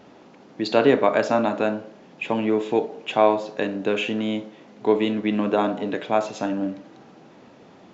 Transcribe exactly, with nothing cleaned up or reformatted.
We studied about S R Nathan, Chong YOU Fook Charles and Dhershini Govin Winodan in The class assignment